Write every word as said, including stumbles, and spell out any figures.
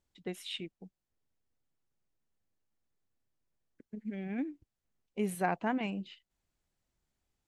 desse tipo. Uhum, exatamente.